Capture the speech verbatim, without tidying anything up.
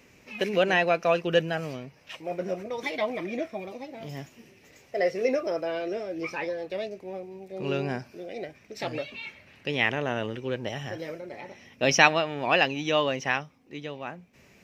Tính bữa nay qua coi cô Đinh anh mà. Mà bình thường đâu thấy đâu, nằm dưới nước không, đâu có thấy đâu. Hả? Cái này xử lý nước là nước gì xài cho mấy con, con lương hả? Lương ấy nè, nước sông nè. Cái nhà đó là cô Đinh đẻ hả? Cái nhà đó đẻ đó. Rồi sao mỗi lần đi vô rồi sao? Đi vô quán